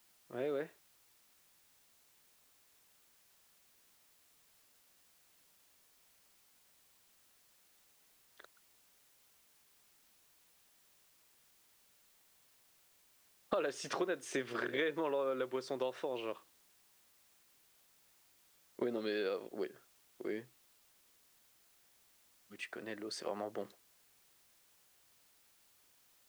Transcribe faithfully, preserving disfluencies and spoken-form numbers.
Ouais, ouais. Oh la citronnade, c'est vraiment la, la boisson d'enfant, genre. Oui, non mais euh, oui, oui. Oui, tu connais l'eau, c'est vraiment bon.